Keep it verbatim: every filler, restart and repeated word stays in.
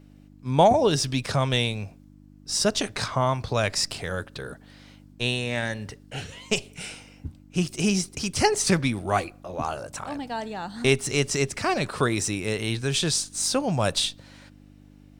Maul is becoming such a complex character, and he, he he's he tends to be right a lot of the time. Oh my god, yeah. It's it's it's kind of crazy. It, it, there's just so much